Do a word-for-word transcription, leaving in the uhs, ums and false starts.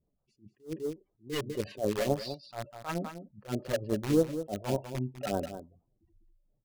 met de faïence afin d'intervenir avant une panne.